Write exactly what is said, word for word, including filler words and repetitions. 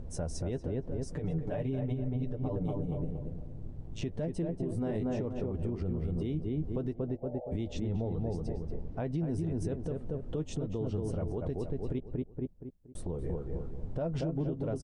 со света с комментариями и дополнениями. Читатель узнает чертову дюжину идей под, под, под вечной молодости. Один из рецептов точно должен сработать при, при, при, при условиях. Также будут рассказаны